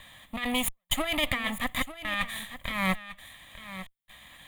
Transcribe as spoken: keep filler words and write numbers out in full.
งานมีส่วนช่วยในการพัฒนา